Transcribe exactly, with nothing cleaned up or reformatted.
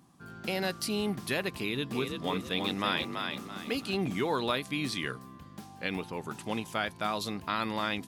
and a team dedicated with one thing in mind, making your life easier. And with over twenty-five thousand online